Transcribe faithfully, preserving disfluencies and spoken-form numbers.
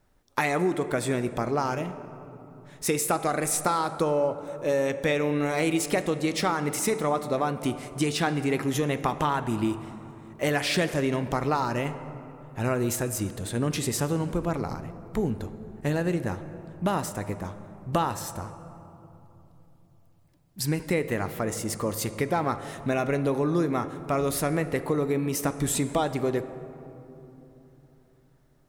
Hai avuto occasione di parlare? Sei stato arrestato eh, per un... hai rischiato dieci anni, ti sei trovato davanti dieci anni di reclusione papabili e la scelta di non parlare? Allora devi stare zitto, se non ci sei stato non puoi parlare, punto, è la verità. Basta Chetà, basta. Smettetela a fare questi discorsi. E Chetà ma me la prendo con lui, ma paradossalmente è quello che mi sta più simpatico ed è